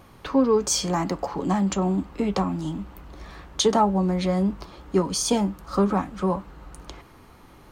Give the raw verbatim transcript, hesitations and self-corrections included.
突如其来的苦难中遇到您，知道我们人有限和软弱，